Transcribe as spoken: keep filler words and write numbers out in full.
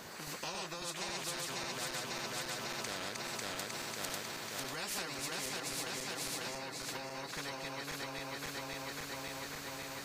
all of those cancers go back on the rest of the rest of the all connected.